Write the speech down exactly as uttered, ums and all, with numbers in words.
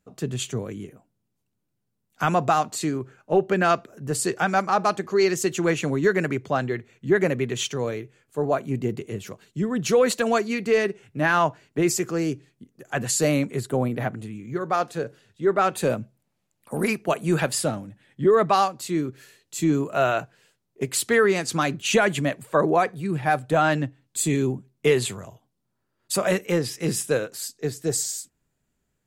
to destroy you. I'm about to open up the, I'm, I'm about to create a situation where you're going to be plundered. You're going to be destroyed for what you did to Israel. You rejoiced in what you did. Now, basically, the same is going to happen to you. You're about to, you're about to reap what you have sown. You're about to, to uh, experience my judgment for what you have done to Israel. So is, is the, is this